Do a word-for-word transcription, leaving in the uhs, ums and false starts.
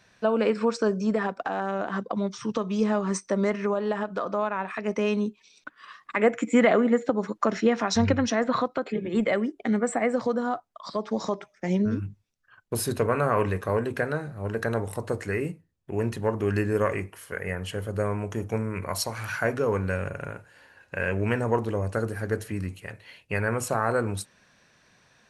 لو لقيت فرصة جديدة هبقى هبقى مبسوطة بيها وهستمر، ولا هبدأ ادور على حاجة تاني. حاجات كتيرة قوي لسه بفكر فيها، فعشان كده مم. مش عايزة اخطط لبعيد قوي، انا بس عايزة اخدها خطوة خطوة، فاهمني؟ مم. بصي، طب انا هقول لك هقول لك انا هقول لك انا بخطط لايه، وانت برضو قولي لي رايك في، يعني شايفه ده ممكن يكون اصح حاجه ولا؟ آه، ومنها برضو لو هتاخدي حاجات في ايدك يعني. يعني مثلا على المستوى